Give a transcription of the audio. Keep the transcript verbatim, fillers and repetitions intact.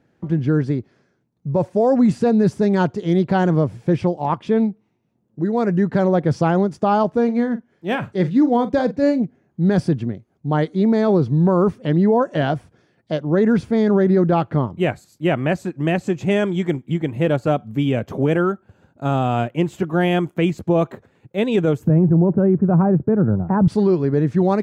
jersey. Before we send this thing out to any kind of official auction, we want to do kind of like a silent style thing here. Yeah. If you want that thing, message me. My email is Murph, M U R F, at Raiders Fan Radio dot com. Yes. Yeah. Message message him. You can you can hit us up via Twitter, uh, Instagram, Facebook, any of those things, and we'll tell you if you're the highest bidder or not. Absolutely. But if you want to